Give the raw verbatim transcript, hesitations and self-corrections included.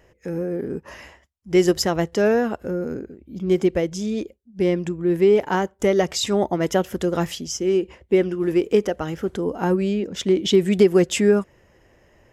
euh, des observateurs, euh, il n'était pas dit B M W a telle action en matière de photographie. C'est B M W est appareil photo. Ah oui, je l'ai, j'ai vu des voitures